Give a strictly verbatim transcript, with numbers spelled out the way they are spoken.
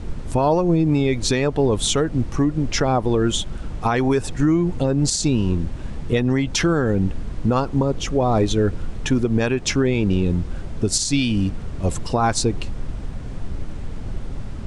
Following the example of certain prudent travelers, I withdrew unseen and returned, not much wiser, to the Mediterranean, the sea of classic